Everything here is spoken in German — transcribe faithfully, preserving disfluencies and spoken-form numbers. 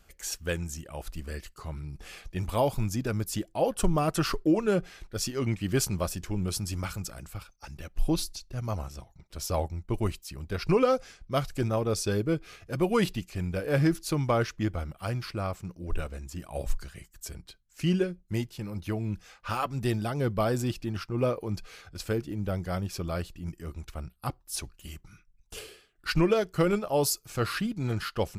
wenn sie auf die Welt kommen. Den brauchen sie, damit sie automatisch, ohne dass sie irgendwie wissen, was sie tun müssen, sie machen es einfach an der Brust der Mama saugen. Das Saugen beruhigt sie. Und der Schnuller macht genau dasselbe. Er beruhigt die Kinder. Er hilft zum Beispiel beim Einschlafen oder wenn sie aufgeregt sind. Viele Mädchen und Jungen haben den lange bei sich, den Schnuller, und es fällt ihnen dann gar nicht so leicht, ihn irgendwann abzugeben. Schnuller können aus verschiedenen Stoffen